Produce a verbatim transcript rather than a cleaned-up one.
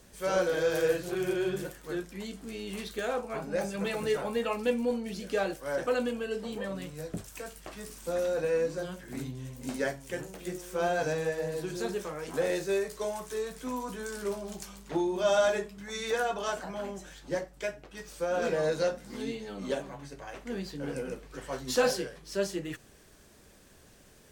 Falaise. Depuis, puis jusqu'à Braque. Mais on est, on est dans le même monde musical. Ouais. C'est pas la même mélodie, mais on est. Il y a quatre pieds de falaise, puis il y a quatre pieds de falaise. Ça, c'est pareil. Les ai comptés tout du long pour aller depuis à Braquemont. Il y a quatre pieds de falaise, puis il y a. C'est pareil. Oui, c'est le même. Ça, c'est, ça, c'est des.